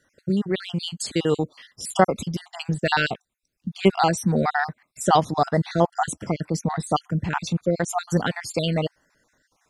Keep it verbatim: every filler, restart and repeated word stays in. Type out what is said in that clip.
we really need to start to do things that give us more self-love and help us practice more self-compassion for ourselves and understand that